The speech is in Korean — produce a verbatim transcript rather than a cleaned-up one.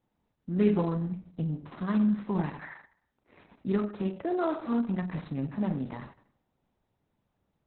live on in time forever. 이렇게 끊어서 생각하시면 편합니다.